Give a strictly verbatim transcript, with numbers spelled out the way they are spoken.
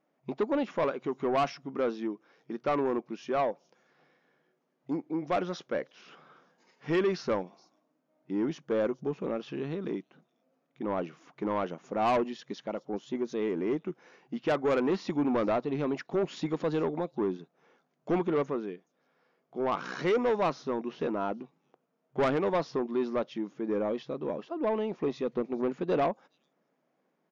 Então, quando a gente fala que eu, que eu acho que o Brasil está num ano crucial, em, em vários aspectos. Reeleição. Eu espero que o Bolsonaro seja reeleito. Que não haja, que não haja fraudes, que esse cara consiga ser reeleito e que agora, nesse segundo mandato, ele realmente consiga fazer alguma coisa. Como que ele vai fazer? Com a renovação do Senado, com a renovação do Legislativo Federal e Estadual. O estadual nem influencia tanto no governo federal,